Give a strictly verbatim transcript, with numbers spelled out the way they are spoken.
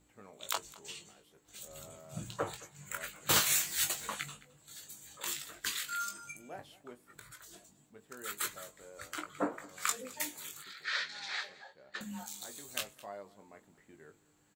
turn away. Let's organize it. Uh, less with materials about the. Uh, uh, I do have files on my computer